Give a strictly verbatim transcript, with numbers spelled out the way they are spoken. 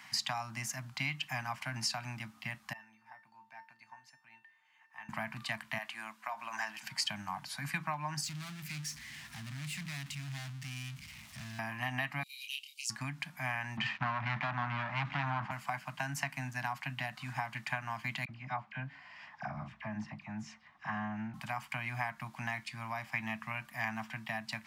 install this update, and after installing the update, then you have to go back to the home screen and try to check that your problem has been fixed or not. So if your problem still not be fixed, and then make sure that you have the uh, network is good, and now you turn on your airplane mode for five or ten seconds, and after that you have to turn off it again after uh, ten seconds, and thereafter you have to connect your Wi-Fi network, and after that check